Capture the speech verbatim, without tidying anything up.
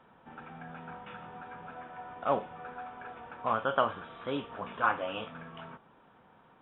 Oh. Oh, I thought that was a save point. God dang it.